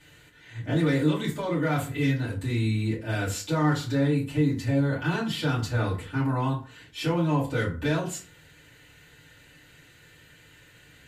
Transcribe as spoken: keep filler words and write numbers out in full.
Anyway, a lovely photograph in the uh, Star today. Katie Taylor and Chantel Cameron showing off their belts.